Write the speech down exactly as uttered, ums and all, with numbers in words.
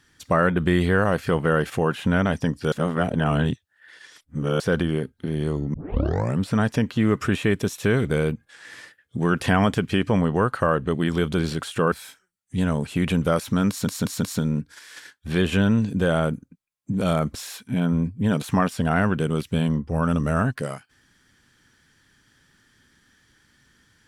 Inspired to be here. I feel very fortunate. I think that, oh, now, the city, and I think you appreciate this too, that we're talented people and we work hard, but we live these extraordinary, you know, huge investments and, and vision that, uh, and, you know, the smartest thing I ever did was being born in America.